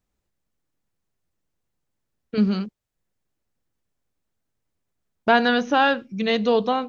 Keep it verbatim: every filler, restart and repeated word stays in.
Hı hı. Ben de mesela Güneydoğu'dan